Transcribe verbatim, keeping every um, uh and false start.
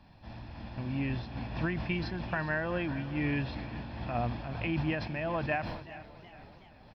And we use three pieces primarily. We use um, an A B S male adapter